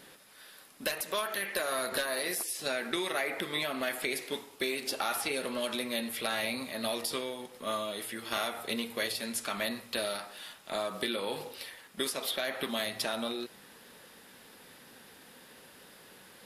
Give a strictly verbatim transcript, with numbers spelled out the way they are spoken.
That's about it, uh, guys. Uh, do write to me on my Facebook page, R C Aeromodeling and Flying, and also uh, if you have any questions, comment uh, uh, below. Do subscribe to my channel.